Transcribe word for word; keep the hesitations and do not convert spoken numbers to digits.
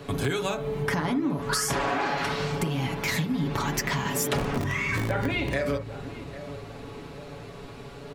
Und Hörer? Kein Mucks. Der Krimi-Podcast. Er wird